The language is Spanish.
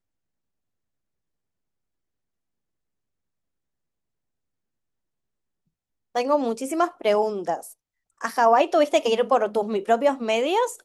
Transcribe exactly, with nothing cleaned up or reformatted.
Tengo muchísimas preguntas. ¿A Hawái tuviste que ir por tus mi- propios medios